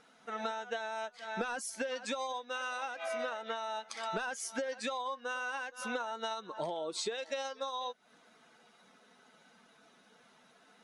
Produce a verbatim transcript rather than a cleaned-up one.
مست جامت منم مست جامت منم عاشق نام